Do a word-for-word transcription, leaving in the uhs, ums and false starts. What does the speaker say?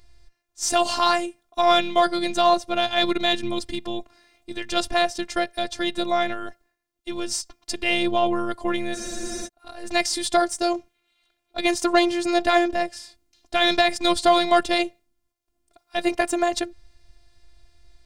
sell high on Marco Gonzalez, but I, I would imagine most people either just passed a tra- uh, trade deadline or it was today while we're recording this. Uh, his next two starts, though, against the Rangers and the Diamondbacks. Diamondbacks, no Starling Marte. I think that's a matchup